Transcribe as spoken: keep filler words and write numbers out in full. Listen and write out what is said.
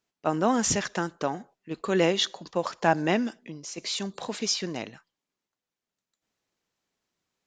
Pendant un certain temps, le collège comporta même une section professionnelle.